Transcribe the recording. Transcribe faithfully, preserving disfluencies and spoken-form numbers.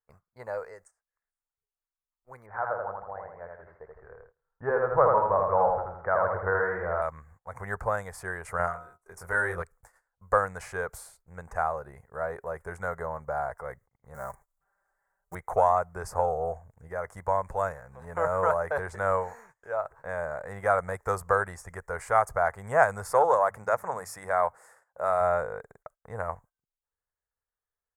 You know, it's when you have that one plan, you actually stick to it. Yeah, that's what I love about golf. Is it's got like a very um, like when you're playing a serious round, it's a very like burn the ships mentality, right? Like there's no going back. Like, you know, we quad this hole. You got to keep on playing. You know, right. Like there's no. Yeah. Uh, and you got to make those birdies to get those shots back. And yeah, in the solo, I can definitely see how, uh, you know,